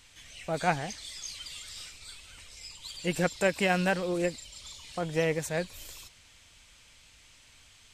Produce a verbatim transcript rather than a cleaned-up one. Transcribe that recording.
पका है, एक हफ्ता के अंदर वो एक पक जाएगा शायद।